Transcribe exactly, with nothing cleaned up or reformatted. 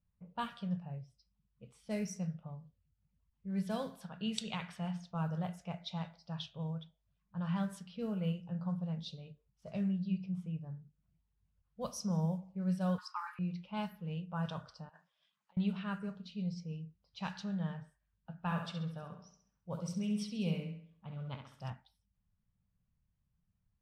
back in the post. It's so simple. Your results are easily accessed via the Let's Get Checked dashboard and are held securely and confidentially, so only you can see them. What's more, your results are reviewed carefully by a doctor, and you have the opportunity to chat to a nurse about your results, what this means for you, and your next steps.